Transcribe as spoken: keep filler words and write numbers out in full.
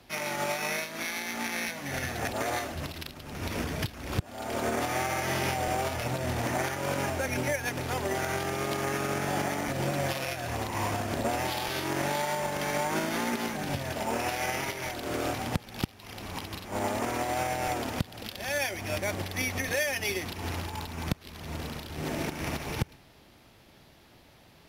Second gear there for some reason. There we go, got the speed through there I needed.